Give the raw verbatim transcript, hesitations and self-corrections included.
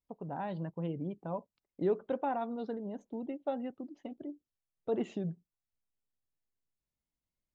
faculdade, na correria e tal. E eu que preparava meus alimentos tudo e fazia tudo sempre parecido.